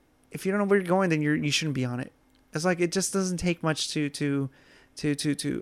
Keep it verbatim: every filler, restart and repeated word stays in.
if you don't know where you're going, then you're you shouldn't be on it. It's like it just doesn't take much to to to to to